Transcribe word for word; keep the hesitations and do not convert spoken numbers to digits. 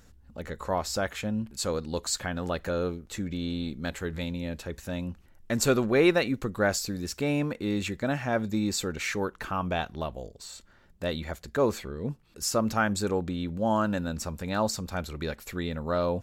like a cross section, so it looks kind of like a two D Metroidvania type thing. And so the way that you progress through this game is you're going to have these sort of short combat levels that you have to go through. Sometimes it'll be one and then something else. Sometimes it'll be like three in a row.